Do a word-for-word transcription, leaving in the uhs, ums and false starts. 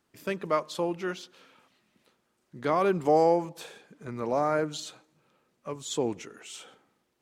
Think about soldiers. God involved in the lives of soldiers.